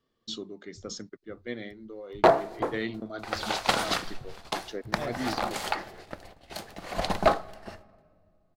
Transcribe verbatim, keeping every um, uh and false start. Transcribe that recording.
esodo che sta sempre più avvenendo ed è il nomadismo climatico, cioè il nomadismo